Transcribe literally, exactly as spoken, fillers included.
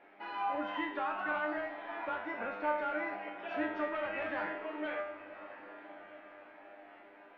उसकी जांच कराने ताकि भ्रष्टाचारी सीट पर रखे जाएं।